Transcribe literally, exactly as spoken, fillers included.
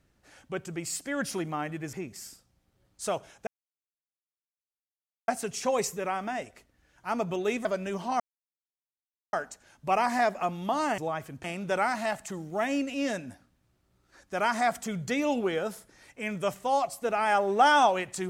But to be spiritually minded is peace. So that's a choice that I make. I'm a believer of a new heart. But I have a mind, life and pain, that I have to rein in, that I have to deal with in the thoughts that I allow it to